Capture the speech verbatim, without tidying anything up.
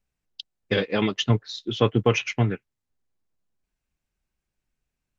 É, é uma questão que só tu podes responder.